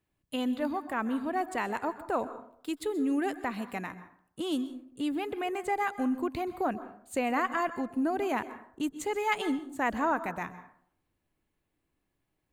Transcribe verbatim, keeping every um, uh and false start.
ᱮᱱᱨᱮᱦᱚᱸ ᱠᱟᱹᱢᱤᱦᱚᱨᱟ ᱪᱟᱞᱟᱜ ᱚᱠᱛᱚ ᱠᱤᱪᱷᱩ ᱧᱩᱲᱟᱹᱜ ᱛᱟᱦᱮᱸ ᱠᱟᱱᱟ ᱾ ᱤᱧ ᱤᱵᱷᱮᱱᱴ ᱢᱮᱱᱮᱡᱟᱨᱟᱜ ᱩᱱᱠᱩ ᱴᱷᱮᱱ ᱠᱷᱚᱱ ᱥᱮᱬᱟ ᱟᱨ ᱩᱛᱱᱟᱹᱣ ᱨᱮᱭᱟᱜ ᱤᱪᱪᱷᱟᱹ ᱨᱮᱭᱟᱜ ᱤᱧ ᱥᱟᱨᱦᱟᱣ ᱟᱠᱟᱫᱟ ᱾